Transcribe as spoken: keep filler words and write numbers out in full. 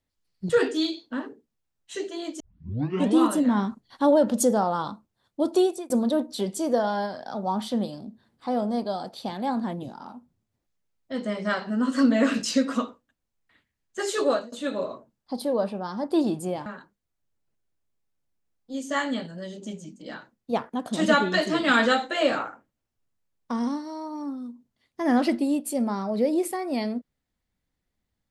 就是第一，啊，是第一季，是第一我忘了呀。季吗？啊，我也不记得了。我第一季怎么就只记得呃王诗龄，还有那个田亮他女儿。哎，等一下，难道他没有去过？他去过，他去过他去过是吧？他第几季啊？啊，一三年的那是第几季啊？呀，那可能是就叫贝，他女第一季儿叫贝尔。啊。那难道是第一季吗？我觉得一三年